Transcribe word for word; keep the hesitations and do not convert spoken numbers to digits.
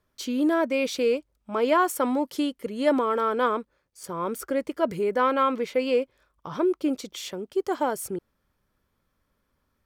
चीनादेशे मया सम्मुखीक्रियमाणानां सांस्कृतिकभेदानां विषये अहं किञ्चित् शङ्कितः अस्मि।